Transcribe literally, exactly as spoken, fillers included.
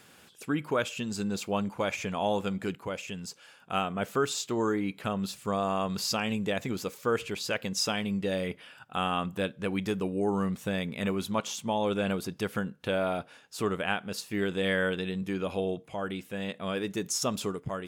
Three questions in this one question, all of them good questions. Uh, my first story comes from signing day. I think it was the first or second signing day um, that, that we did the War Room thing, and it was much smaller then. It was a different uh, sort of atmosphere there. They didn't do the whole party thing. Oh, they did some sort of party